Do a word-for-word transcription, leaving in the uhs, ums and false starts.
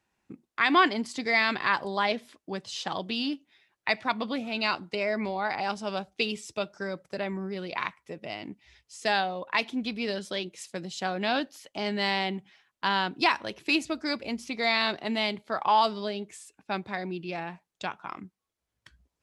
I'm on Instagram at Life with Shelby. I probably hang out there more. I also have a Facebook group that I'm really active in. So I can give you those links for the show notes. And then, um, yeah, like Facebook group, Instagram, and then for all the links, funpire media dot com.